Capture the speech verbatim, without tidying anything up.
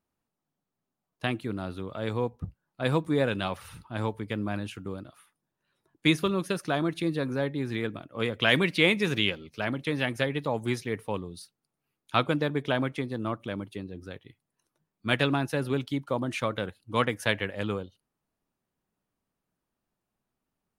Thank you, Nazu. I hope I hope we are enough. I hope we can manage to do enough. Peaceful Nook says climate change anxiety is real, man. Oh yeah, climate change is real. Climate change anxiety, so obviously it follows. How can there be climate change and not climate change anxiety? Metal Man says we'll keep comments shorter. Got excited. LOL.